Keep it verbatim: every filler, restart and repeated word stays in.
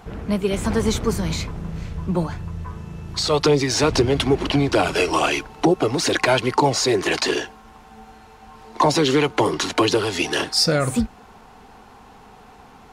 Na direção das explosões. Boa. Só tens exatamente uma oportunidade, Aloy. Poupa-me o sarcasmo e concentra-te. Consegues ver a ponte depois da ravina? Certo. Sim.